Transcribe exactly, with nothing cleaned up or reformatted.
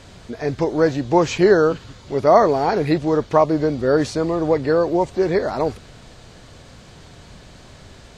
and put Reggie Bush here with our line, and he would have probably been very similar to what Garrett Wolfe did here. I don't